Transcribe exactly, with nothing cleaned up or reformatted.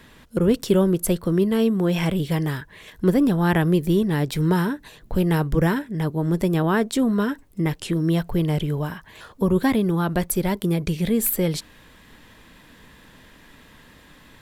Rũĩ kilomita ikũmi na ĩmwe harĩ igana. Mũthenya wa Aramithi na Jumaa kwĩna mbura, naguo mũthenya wa Juma na Kiumia kwĩna riũa. Ũrugarĩ nĩ wambatĩra nginya degrees Celsius